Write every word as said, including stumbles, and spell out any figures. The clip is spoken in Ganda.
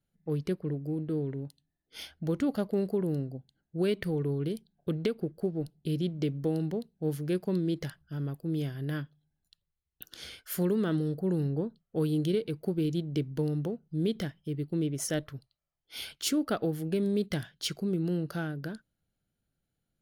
oyite ku luguudo olwo. Bw'otuuka ku nkulungo weetooloole odde ku kkubo eridda ebbombo ovugeko mita amakumi ana. Fuluma mu nkulungo oyingire ekkubo eridda ebbombo mita ebikumi bisatu. Kyuka ovuge mita kikumi mu nkaaga